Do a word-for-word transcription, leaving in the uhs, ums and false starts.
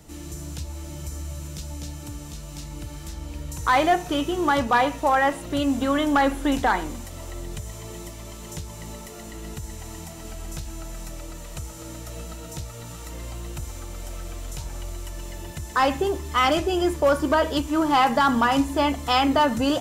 I love taking my bike for a spin during my free time. I think anything is possible if you have the mindset and the will